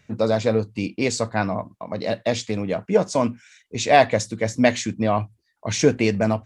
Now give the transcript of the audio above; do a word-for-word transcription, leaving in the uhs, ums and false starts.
utazás előtti éjszakán, a, vagy estén ugye a piacon, és elkezdtük ezt megsütni a, a sötétben, a